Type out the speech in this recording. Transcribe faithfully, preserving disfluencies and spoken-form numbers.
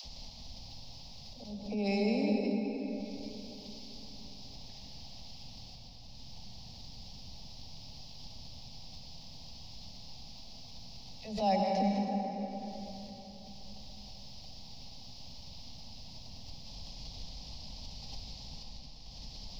Ok. Exacto.